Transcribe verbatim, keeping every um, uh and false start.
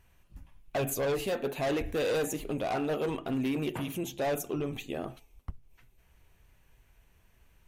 Als solcher beteiligte er sich unter anderem an Leni Riefenstahls Olympia.